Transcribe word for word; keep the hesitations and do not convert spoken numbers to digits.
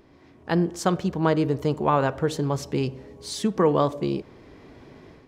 And some people might even think, wow, that person must be super wealthy.